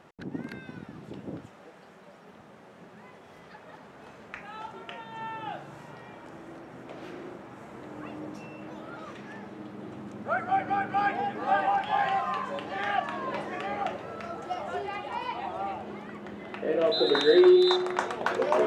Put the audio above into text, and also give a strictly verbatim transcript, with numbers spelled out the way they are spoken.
Right, right, right, right! And off to the green.